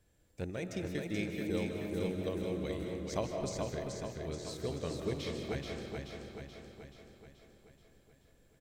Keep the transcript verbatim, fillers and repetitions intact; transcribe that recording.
The nineteen fifty-eight film filmed on Hawaii, South Pacific, was filmed on which island?